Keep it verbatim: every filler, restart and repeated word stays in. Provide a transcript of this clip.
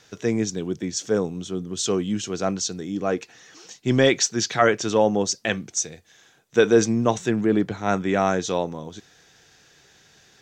the thing, isn't it, with these films, we're so used to Wes Anderson, that he like he makes these characters almost empty, that there's nothing really behind the eyes almost.